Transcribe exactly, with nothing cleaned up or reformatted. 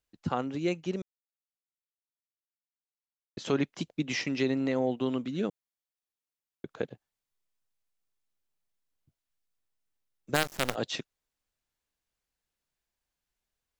Tanrı'ya girme, soliptik bir düşüncenin ne olduğunu biliyor musun? Yukarı. Ben sana açık